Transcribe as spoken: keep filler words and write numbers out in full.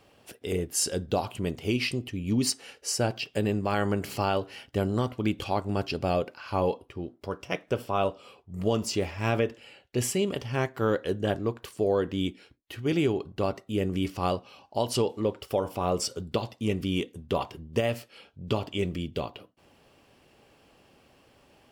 its uh, documentation to use such an environment file. They're not really talking much about how to protect the file once you have it. The same attacker that looked for the Twilio dot E N V file also looked for files .env, .dev, .env,